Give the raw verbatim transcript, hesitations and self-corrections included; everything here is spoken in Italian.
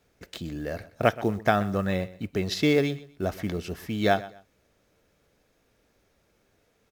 il killer, raccontandone i pensieri, la filosofia,